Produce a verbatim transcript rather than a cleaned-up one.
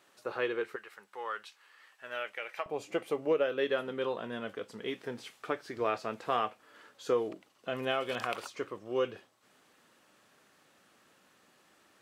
the height of it for different boards. And then I've got a couple of strips of wood I lay down the middle, and then I've got some eighth inch plexiglass on top. So I'm now going to have a strip of wood